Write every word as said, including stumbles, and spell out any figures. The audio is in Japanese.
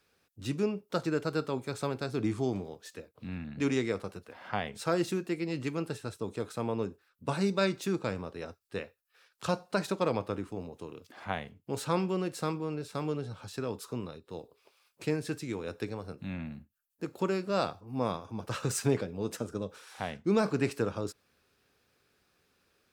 自分たちで立てたお客様に対するリフォームをして、うん、で売り上げを立てて、はい、最終的に自分たち立てたお客様の売買仲介までやって買った人からまたリフォームを取る、はい、もうさんぶんのいち、さんぶんのいち、さんぶんのいちの柱を作んないと建設業をやっていけません、うん、でこれが、まあ、またハウスメーカーに戻っちゃうんですけど、はい、うまくできてるハウス